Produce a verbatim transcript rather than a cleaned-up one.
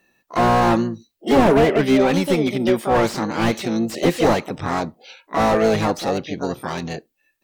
Um, yeah, rate, review, anything you can do for us on iTunes if you like the pod. Uh, really helps other people to find it.